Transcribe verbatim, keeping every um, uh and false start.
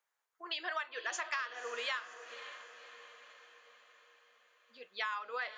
พรุ่งนี้เป็นวันหยุดราชการเธอรู้หรือยังหยุดยาวด้วย